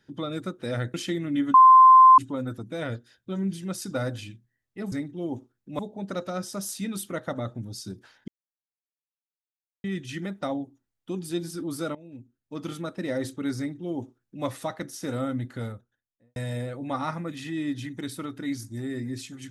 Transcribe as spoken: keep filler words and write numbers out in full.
do planeta Terra. Eu cheguei no nível de planeta Terra, pelo menos de uma cidade. Eu, por exemplo, uma, vou contratar assassinos para acabar com você. De, de metal. Todos eles usarão outros materiais, por exemplo, uma faca de cerâmica, é, uma arma de, de impressora três D, e esse tipo de